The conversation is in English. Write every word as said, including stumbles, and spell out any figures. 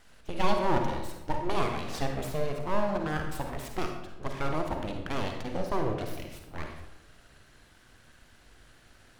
He gave orders that Mary should receive all the marks of respect that had ever been paid to his own deceased wife.